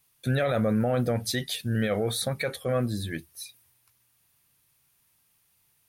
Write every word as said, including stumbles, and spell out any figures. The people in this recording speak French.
Soutenir l'amendement identique numéro cent quatre-vingt-dix-huit.